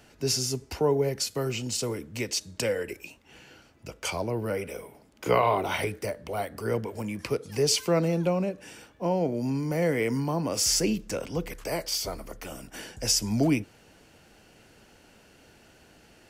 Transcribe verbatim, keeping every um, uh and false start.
This is a Pro X version, so it gets dirty. The Colorado. God, I hate that black grill, but when you put this front end on it, oh, Mary Mamacita, look at that son of a gun. That's muy